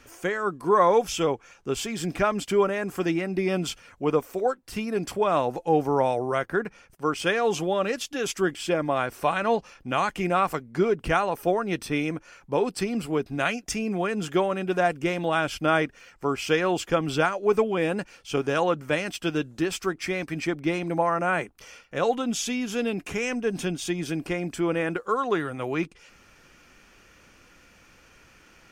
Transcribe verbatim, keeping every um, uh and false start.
Fair Grove. So the season comes to an end for the Indians with a fourteen and twelve overall record. Versailles won its district semifinal, knocking off a good California team. Both teams with nineteen wins going into that game last night. Versailles comes out with a win, so they'll advance to the district championship game tomorrow night. Eldon season and Camdenton season came to an end earlier in the week.